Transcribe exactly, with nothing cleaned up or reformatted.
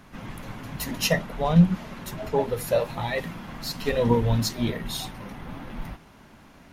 To check one, to pull the felt hide, skin over one's ears.